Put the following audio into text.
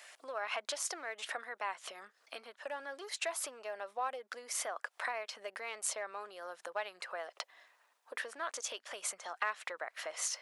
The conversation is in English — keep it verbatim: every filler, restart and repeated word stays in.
Laura had just emerged from her bathroom and had put on a loose dressing gown of wadded blue silk prior to the grand ceremonial of the wedding toilet, which was not to take place until after breakfast.